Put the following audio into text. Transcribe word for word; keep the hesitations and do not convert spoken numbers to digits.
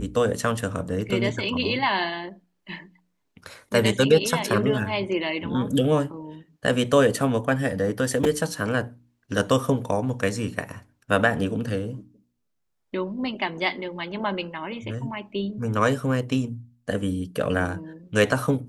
thì tôi ở trong trường hợp đấy tôi Người ta nghĩ là sẽ nghĩ có. là Tại người ta vì tôi sẽ biết nghĩ chắc là yêu chắn đương là hay gì đấy ừ, đúng không? đúng rồi. Ừ. Tại vì tôi ở trong mối quan hệ đấy tôi sẽ biết chắc chắn là là tôi không có một cái gì cả, và bạn ấy cũng thế. Đúng, mình cảm nhận được mà nhưng mà mình nói thì sẽ Đấy, không ai tin. mình nói không ai tin, tại vì kiểu Ừ. là người ta không